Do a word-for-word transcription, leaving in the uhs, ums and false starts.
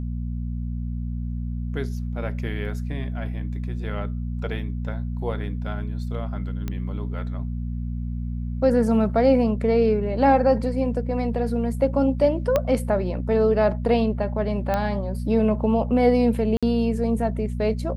Pues para que veas que hay gente que lleva treinta, cuarenta años trabajando en el mismo lugar, ¿no? Pues eso me parece increíble. La verdad, yo siento que mientras uno esté contento, está bien, pero durar treinta, cuarenta años y uno como medio infeliz o insatisfecho,